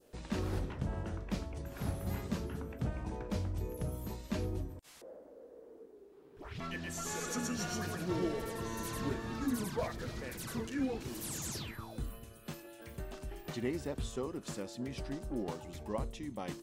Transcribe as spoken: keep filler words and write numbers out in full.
Assassin's Creed with Peter Parker and Cookie Wookie. Today's episode of Sesame Street Wars was brought to you by